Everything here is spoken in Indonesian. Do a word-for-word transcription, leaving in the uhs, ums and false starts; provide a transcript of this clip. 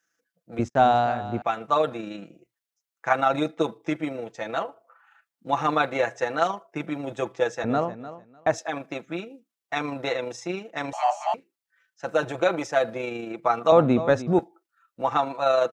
bisa dipantau di kanal YouTube T V M U Channel, Muhammadiyah Channel, T V M U Jogja Channel, S M T V, M D M C, M C C, serta juga bisa dipantau di Facebook Muhammad